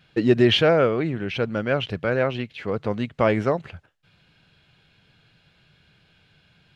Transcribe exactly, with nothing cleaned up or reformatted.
Il y a des chats, euh, oui, le chat de ma mère, j'étais pas allergique, tu vois. Tandis que par exemple,